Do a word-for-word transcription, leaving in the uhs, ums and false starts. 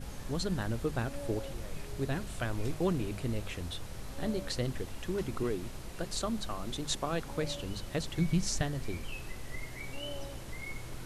was a man of about forty-eight, without family or near connections, and eccentric to a degree that sometimes inspired questions as to his sanity.